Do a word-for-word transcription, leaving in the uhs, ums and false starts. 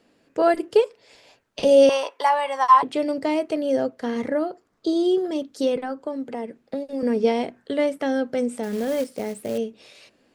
Porque eh, la verdad yo nunca he tenido carro y me quiero comprar uno. Ya lo he estado pensando desde hace